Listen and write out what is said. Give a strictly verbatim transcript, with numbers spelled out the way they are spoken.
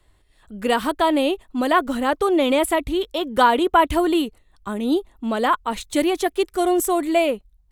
ग्राहकाने मला घरातून नेण्यासाठी एक गाडी पाठवली आणि मला आश्चर्यचकित करून सोडले.